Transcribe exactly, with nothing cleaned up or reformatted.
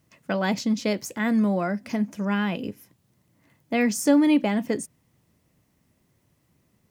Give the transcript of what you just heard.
relationships, and more can thrive. There are so many benefits.